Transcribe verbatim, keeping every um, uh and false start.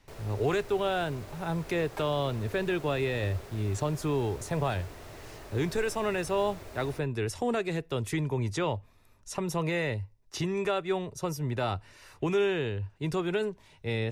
오랫동안 함께했던 팬들과의 이 선수 생활, 은퇴를 선언해서 야구 팬들 서운하게 했던 주인공이죠. 삼성의 진갑용 선수입니다. 오늘 인터뷰는